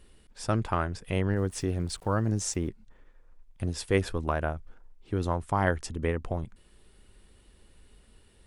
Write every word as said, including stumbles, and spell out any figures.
Sometimes Amory would see him squirm in his seat, and his face would light up. He was on fire to debate a point.